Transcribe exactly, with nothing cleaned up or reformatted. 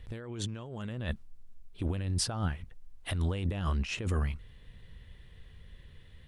There was no one in it. He went inside and lay down shivering.